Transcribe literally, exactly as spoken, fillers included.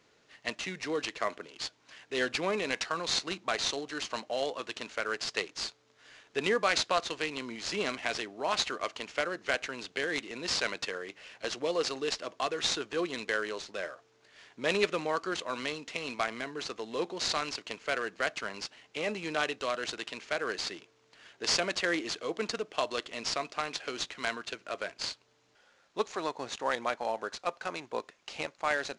and two Georgia companies. They are joined in eternal sleep by soldiers from all of the Confederate states. The nearby Spotsylvania Museum has a roster of Confederate veterans buried in this cemetery, as well as a list of other civilian burials there. Many of the markers are maintained by members of the local Sons of Confederate Veterans and the United Daughters of the Confederacy. The cemetery is open to the public and sometimes hosts commemorative events. Look for local historian Michael Albrecht's upcoming book, Campfires at